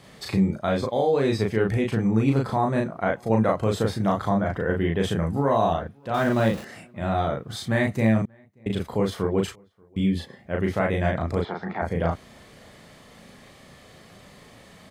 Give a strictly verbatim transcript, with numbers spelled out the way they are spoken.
Can, as always, if you're a patron, leave a comment at forum dot post wrestling dot com after every edition of Raw, Dynamite, uh, SmackDown, page, of course, for which we use every Friday night on post wrestling cafe dot com.